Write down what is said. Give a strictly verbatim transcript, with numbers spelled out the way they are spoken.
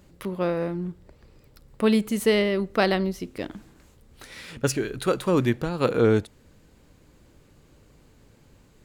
pour euh, politiser ou pas la musique. Parce que toi, toi au départ, euh,